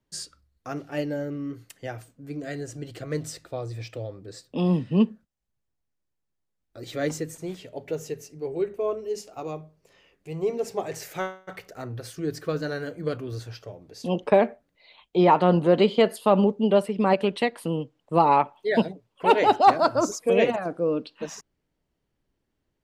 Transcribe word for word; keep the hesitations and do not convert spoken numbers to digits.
an einem, ja, wegen eines Medikaments quasi verstorben bist. Mhm. Ich weiß jetzt nicht, ob das jetzt überholt worden ist, aber wir nehmen das mal als Fakt an, dass du jetzt quasi an einer Überdosis verstorben bist. Okay. Ja, dann würde ich jetzt vermuten, dass ich Michael Jackson war. Ja, korrekt. Ja, das ist korrekt. Sehr gut. Das